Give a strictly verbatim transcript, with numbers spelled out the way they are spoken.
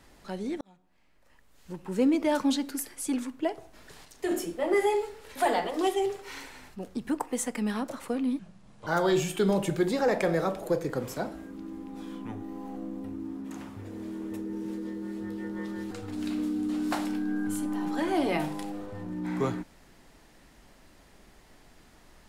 À vivre. Vous pouvez m'aider à ranger tout ça, s'il vous plaît? Tout de suite, mademoiselle. Voilà, mademoiselle. Bon, il peut couper sa caméra parfois, lui? Ah ouais, justement, tu peux dire à la caméra pourquoi t'es comme ça? Non. C'est pas vrai. Quoi?